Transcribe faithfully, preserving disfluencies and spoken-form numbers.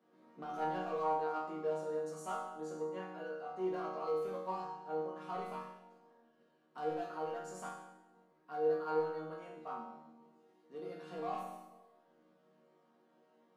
Makanya kalau ada akidah yang sesat disebutnya al-aqidah atau al-firqah al-munharifah, aliran-aliran sesat, aliran-aliran yang menyimpang. Jadi inhiraf